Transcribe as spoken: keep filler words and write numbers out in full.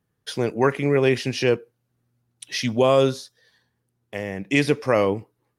excellent working relationship. She was and is a pro.